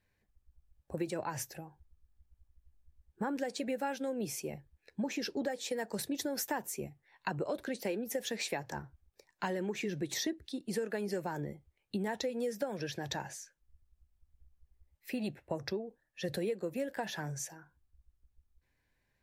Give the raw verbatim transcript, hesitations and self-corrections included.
powiedział Astro. Mam dla ciebie ważną misję. Musisz udać się na kosmiczną stację, aby odkryć tajemnicę wszechświata. Ale musisz być szybki i zorganizowany, inaczej nie zdążysz na czas. Filip poczuł, że to jego wielka szansa.